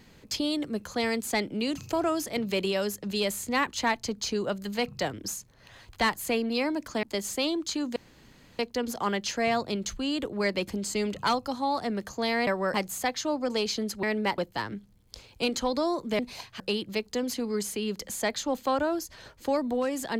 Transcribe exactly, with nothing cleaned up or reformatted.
Teen McLaren sent nude photos and videos via Snapchat to two of the victims. That same year, McLaren the same two vi- victims on a trail in Tweed where they consumed alcohol, and McLaren there were, had sexual relations where and met with them. In total, there were eight victims who received sexual photos, four boys under